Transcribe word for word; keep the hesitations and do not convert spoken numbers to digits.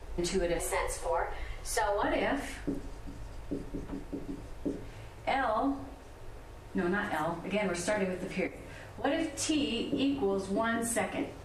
intuitive sense for. So what if L, no not L, again we're starting with the period. What if t equals one second?